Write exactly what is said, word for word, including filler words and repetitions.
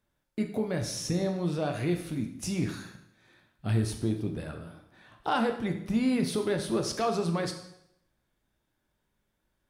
e comecemos a refletir a respeito dela, a refletir sobre as suas causas mais